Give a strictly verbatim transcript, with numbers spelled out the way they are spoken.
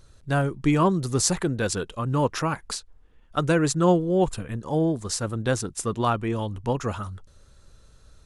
Now beyond the second desert are no tracks, and there is no water in all the seven deserts that lie beyond Bodrahan.